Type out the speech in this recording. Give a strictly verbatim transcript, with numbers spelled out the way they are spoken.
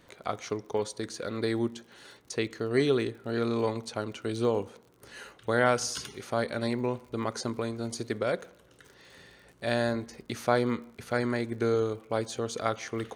actual caustics, and they would take a really, really long time to resolve. Whereas if I enable the max sample intensity back, and if I if I make the light source actually